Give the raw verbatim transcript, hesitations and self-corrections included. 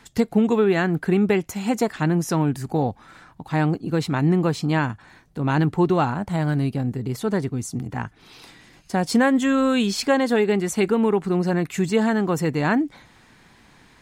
주택 공급을 위한 그린벨트 해제 가능성을 두고 과연 이것이 맞는 것이냐, 또 많은 보도와 다양한 의견들이 쏟아지고 있습니다. 자, 지난주 이 시간에 저희가 이제 세금으로 부동산을 규제하는 것에 대한